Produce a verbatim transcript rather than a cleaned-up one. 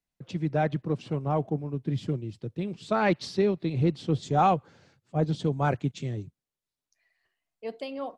atividade profissional como nutricionista? Tem um site seu, tem rede social, faz o seu marketing aí. Eu tenho